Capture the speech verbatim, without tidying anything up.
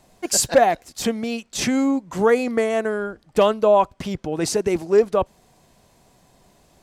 expect to meet two Grey Manor Dundalk people. They said they've lived up